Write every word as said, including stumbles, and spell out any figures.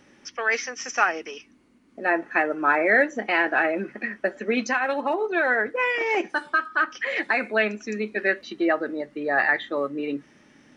Inspiration Society. And I'm Kyla Myers, and I'm a three-title holder. Yay! I blame Susie for this. She yelled at me at the uh, actual meeting.